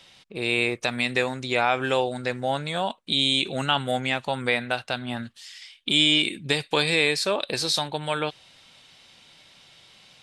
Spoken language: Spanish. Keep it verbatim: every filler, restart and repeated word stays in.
eh, también de un diablo, un demonio y una momia con vendas también. Y después de eso, esos son como los